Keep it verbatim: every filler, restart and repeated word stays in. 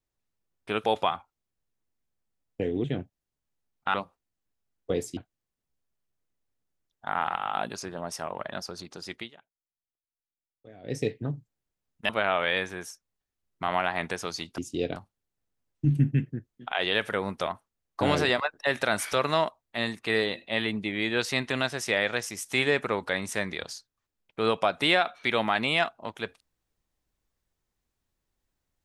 Creo que popa. ¿Seguro? Claro. Pues sí. Ah, yo soy demasiado bueno, Sosito, sí pilla. Pues a veces, ¿no? Ya, pues a veces, mama la gente, Sosito. Quisiera. Ah, yo le pregunto, ¿cómo se Ay, llama el trastorno en el que el individuo siente una necesidad irresistible de provocar incendios? ¿Ludopatía, piromanía o clep-